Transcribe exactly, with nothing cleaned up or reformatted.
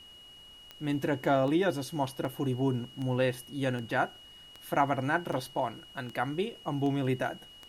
Mentre que Elies es mostra furibund, molest i enutjat, fra Bernat respon, en canvi, amb humilitat.